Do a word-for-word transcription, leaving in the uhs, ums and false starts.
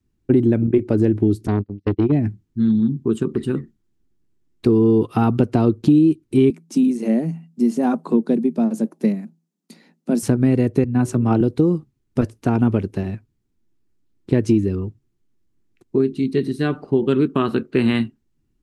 बड़ी लंबी पजल पूछता हूँ तुमसे, ठीक है। हम्म, पूछो पूछो। तो आप बताओ कि एक चीज है जिसे आप खोकर भी पा सकते हैं, पर समय रहते ना संभालो तो पछताना पड़ता है। क्या चीज है वो? कोई चीज है जिसे आप खोकर भी पा सकते हैं